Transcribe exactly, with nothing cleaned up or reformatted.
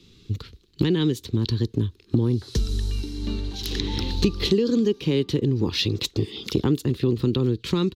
Mein Name ist Martha Rittner. Moin. Die klirrende Kälte in Washington. Die Amtseinführung von Donald Trump